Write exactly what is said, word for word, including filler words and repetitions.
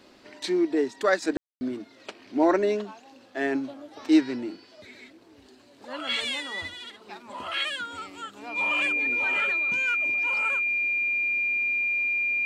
two days, twice a day, I mean, morning and evening.